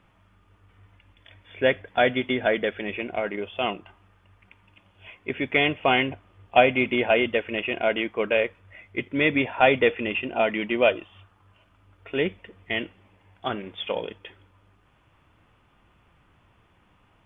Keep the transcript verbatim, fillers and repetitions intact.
Select I D T High Definition Audio Sound. If you can't find I D T High Definition Audio Codec, it may be High Definition Audio Device. Click and uninstall it.